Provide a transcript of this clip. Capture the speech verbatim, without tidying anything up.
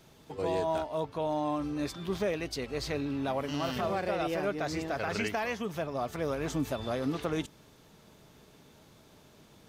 O con, o con dulce de leche, que es el, la guarrería mm, favorita de Alfredo, el taxista. Taxista, eres un cerdo, Alfredo, eres un cerdo, no te lo he dicho.